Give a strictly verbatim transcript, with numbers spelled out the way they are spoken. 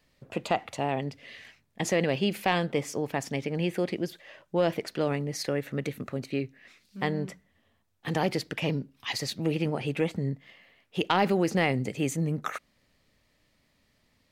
protect her. And and so anyway, he found this all fascinating, and he thought it was worth exploring this story from a different point of view. Mm. And and I just became, I was just reading what he'd written. He, I've always known that he's an incredible